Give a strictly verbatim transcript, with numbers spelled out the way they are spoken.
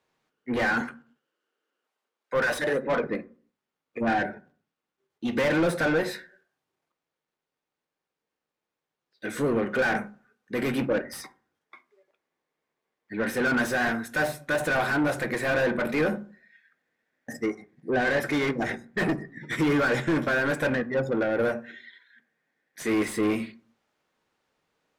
Ya, por hacer deporte. Claro. Y verlos tal vez. El fútbol, claro. ¿De qué equipo eres? El Barcelona, o sea, ¿estás, estás trabajando hasta que sea hora del partido? Sí, la verdad es que yo igual. Yo igual, para no estar nervioso, la verdad. Sí, sí.